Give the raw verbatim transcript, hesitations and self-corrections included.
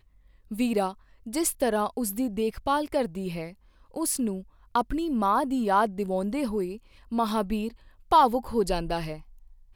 ਵੀਰਾ ਜਿਸ ਤਰ੍ਹਾਂ ਉਸ ਦੀ ਦੇਖਭਾਲ ਕਰਦੀ ਹੈ, ਉਸ ਨੂੰ ਆਪਣੀ ਮਾਂ ਦੀ ਯਾਦ ਦਿਵਾਉਂਦੇ ਹੋਏ ਮਹਾਬੀਰ ਭਾਵੁਕ ਹੋ ਜਾਂਦਾ ਹੈ।